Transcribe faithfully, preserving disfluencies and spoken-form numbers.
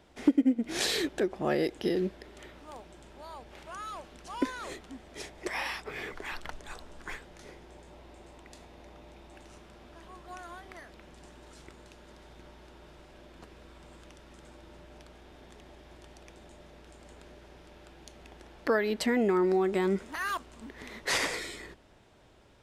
The quiet kid. Whoa, whoa, whoa, whoa. What's going on here? Brody, turn normal again. Help!